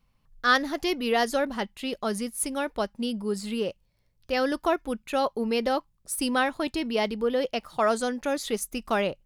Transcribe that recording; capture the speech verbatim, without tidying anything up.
আনহাতে, বিৰাজৰ ভাতৃ অজিত সিঙৰ পত্নী গুজৰিয়ে তেওঁলোকৰ পুত্ৰ উমেদক সীমাৰ সৈতে বিয়া দিবলৈ এক ষড়যন্ত্ৰৰ সৃষ্টি কৰে।